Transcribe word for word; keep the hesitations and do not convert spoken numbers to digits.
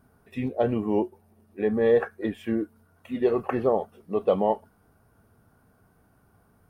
Il à nouveau les maires et ceux qui les représentent, notamment